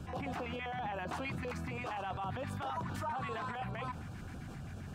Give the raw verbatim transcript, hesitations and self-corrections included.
She's a year at a sweet sixteen at a bar mitzvah. Honey, the great